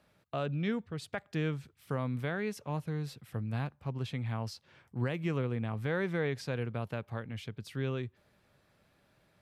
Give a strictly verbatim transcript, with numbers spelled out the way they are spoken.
A new perspective from various authors from that publishing house regularly now. Very, very excited about that partnership. It's really